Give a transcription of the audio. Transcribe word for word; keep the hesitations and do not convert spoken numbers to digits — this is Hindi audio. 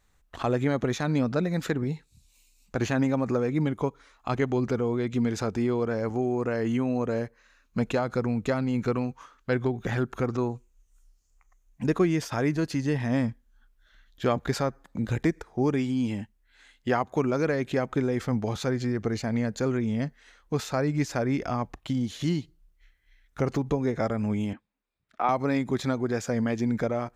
हालांकि मैं परेशान नहीं होता, लेकिन फिर भी परेशानी का मतलब है कि मेरे को आके बोलते रहोगे कि मेरे साथ ये हो रहा है, वो हो रहा है, यूँ हो रहा है, मैं क्या करूँ क्या नहीं करूँ, मेरे को हेल्प कर दो। देखो ये सारी जो चीज़ें हैं जो आपके साथ घटित हो रही हैं, या आपको लग रहा है कि आपकी लाइफ में बहुत सारी चीज़ें परेशानियाँ चल रही हैं, वो सारी की सारी आपकी ही करतूतों के कारण हुई हैं। आपने ही कुछ ना कुछ ऐसा इमेजिन करा,